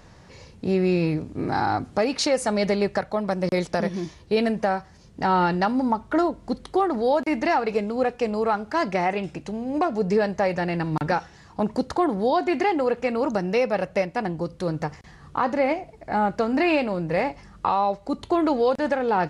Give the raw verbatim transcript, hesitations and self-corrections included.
ಈ ಪರೀಕ್ಷೆಯ ಸಮಯದಲ್ಲಿ ಕರ್ಕೊಂಡು ಬಂದು ಹೇಳ್ತಾರೆ ಏನಂತ, ನಮ್ಮ ಮಕ್ಕಳು ಕುತ್ಕೊಂಡು ಓದಿದ್ರೆ ಅವರಿಗೆ ನೂರಕ್ಕೆ ನೂರು ಅಂಕ ಗ್ಯಾರಂಟಿ, ತುಂಬಾ ಬುದ್ಧಿವಂತ ಇದ್ದಾನೆ ನಮ್ಮ ಮಗ, ಅವ್ನು ಕುತ್ಕೊಂಡು ಓದಿದ್ರೆ ನೂರಕ್ಕೆ ನೂರು ಬಂದೇ ಬರುತ್ತೆ ಅಂತ ನಂಗೆ ಗೊತ್ತು ಅಂತ. ಆದ್ರೆ ತೊಂದರೆ ಏನು ಅಂದ್ರೆ ಆ ಕುತ್ಕೊಂಡು ಓದೋದ್ರಲ್ಲಾಗ್ಲಿ